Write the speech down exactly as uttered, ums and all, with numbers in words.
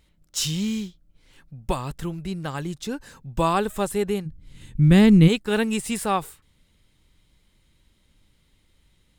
छी, बाथरूम दी नाली च बाल फसे दे न। में नेईं करङ इस्सी साफ।